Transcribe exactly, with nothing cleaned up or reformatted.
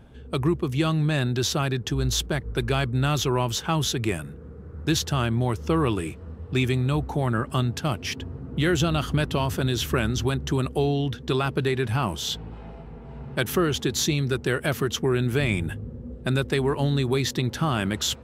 a group of young men decided to inspect the Gaib-Nazarov's house again, this time more thoroughly, leaving no corner untouched. Yerzhan Akhmetov and his friends went to an old, dilapidated house. At first, it seemed that their efforts were in vain, and that they were only wasting time exploring